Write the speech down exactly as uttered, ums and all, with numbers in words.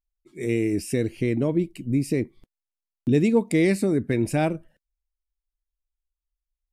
eh, Sergenovic dice, le digo que eso de pensar